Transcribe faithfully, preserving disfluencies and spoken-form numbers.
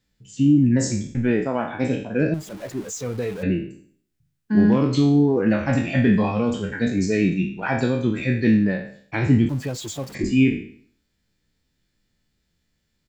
في الناس اللي بتحب طبعا الحاجات الحراقه، فالاكل الاسيوي ده يبقى ليه. امم وبرده لو حد بيحب البهارات والحاجات اللي زي دي، وحد برده بيحب ال- الحاجات اللي بيكون فيها صوصات كتير.